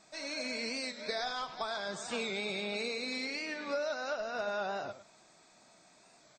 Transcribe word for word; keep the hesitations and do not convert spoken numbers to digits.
حسيبا